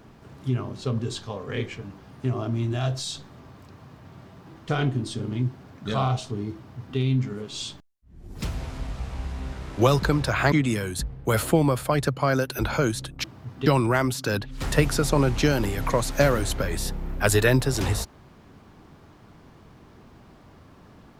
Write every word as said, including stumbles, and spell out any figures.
you know, some discoloration. You know, I mean, that's time-consuming, yeah. costly, dangerous. Welcome to Hang Studios, where former fighter pilot and host John Ramstead takes us on a journey across aerospace as it enters an historic.